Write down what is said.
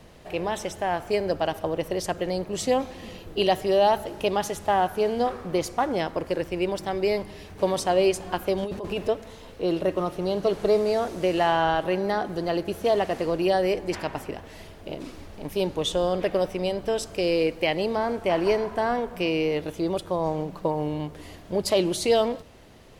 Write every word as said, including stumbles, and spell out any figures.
que más está haciendo para favorecer esa plena inclusión y la ciudad que más está haciendo de España, porque recibimos también, como sabéis, hace muy poquito el reconocimiento, el premio de la reina doña Leticia en la categoría de discapacidad. Eh, en fin, pues son reconocimientos que te animan, te alientan, que recibimos con, con mucha ilusión.